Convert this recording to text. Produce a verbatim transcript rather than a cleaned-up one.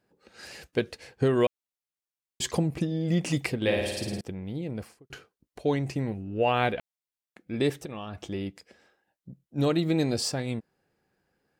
But her was completely collapsed in the knee and the foot pointing wide out, left and right leg, not even in the same